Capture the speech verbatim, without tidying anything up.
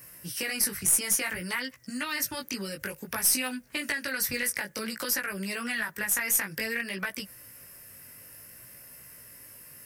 Ligera insuficiencia renal no es motivo de preocupación. En tanto, los fieles católicos se reunieron en la Plaza de San Pedro en el Vaticano